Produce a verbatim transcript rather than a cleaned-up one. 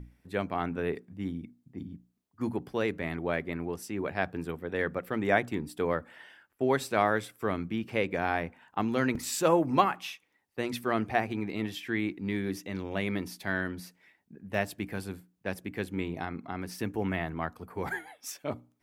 jump on the the the Google Play bandwagon. We'll see what happens over there. But from the iTunes store, four stars from B K Guy. I'm learning so much. Thanks for unpacking the industry news in layman's terms. That's because of that's because me. I'm I'm a simple man, Mark LaCour. So